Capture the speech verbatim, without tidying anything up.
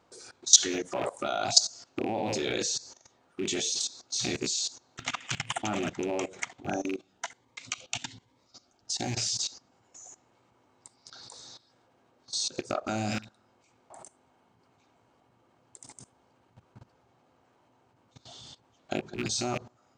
screen for first. But what we'll do is we just save this find my blog my test. Save that there. Open this up.